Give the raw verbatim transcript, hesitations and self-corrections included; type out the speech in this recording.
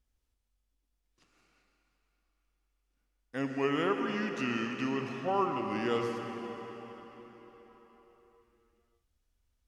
And whatever you do, do it heartily as